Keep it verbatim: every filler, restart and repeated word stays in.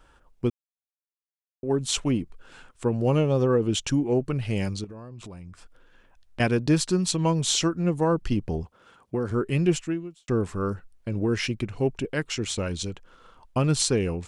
with a forward sweep from one another of his two open hands at arm's length, at a distance among certain of our people, where her industry would serve her, and where she could hope to exercise it, unassailed